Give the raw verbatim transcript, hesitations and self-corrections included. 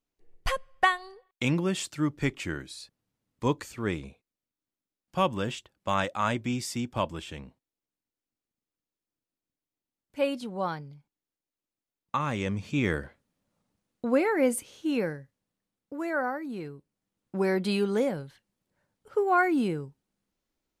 팟빵 English Through Pictures, Book three. Published by I B C Publishing. Page one. I am here. Where is here? Where are you? Where do you live? Who are you?